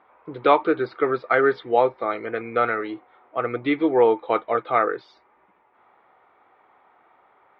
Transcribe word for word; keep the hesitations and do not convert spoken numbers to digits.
The Doctor discovers Iris Wildthyme in a nunnery on a medieval world called Artaris.